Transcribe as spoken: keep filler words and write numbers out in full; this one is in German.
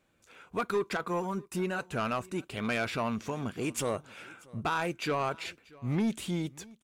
Waco, Chaco und Tina Turner, auf die kennen wir ja schon vom Rätsel. By George, Meat Heat,